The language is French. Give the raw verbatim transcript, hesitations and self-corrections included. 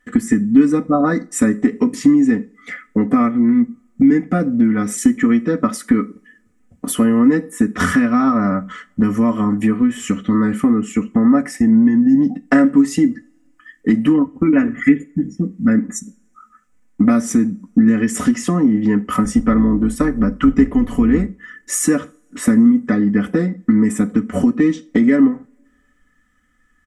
que ces deux appareils, ça a été optimisé. On parle même pas de la sécurité parce que, soyons honnêtes, c'est très rare euh, d'avoir un virus sur ton iPhone ou sur ton Mac, c'est même limite impossible. Et d'où un peu la restriction. Bah, c'est- bah, c'est- les restrictions, ils viennent principalement de ça. Bah, tout est contrôlé. Certes, ça limite ta liberté, mais ça te protège également.